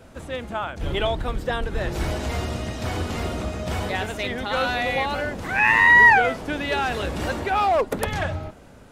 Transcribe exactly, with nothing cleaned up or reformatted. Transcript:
At the same time. It all comes down to this. Yeah, same see who time. goes to the water, who goes to the island. Let's go! See it!